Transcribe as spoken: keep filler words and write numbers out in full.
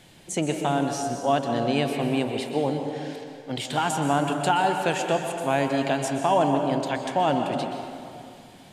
gefahren, das ist ein Ort in der Nähe von mir, wo ich wohne. Und die Straßen waren total verstopft, weil die ganzen Bauern mit ihren Traktoren durch die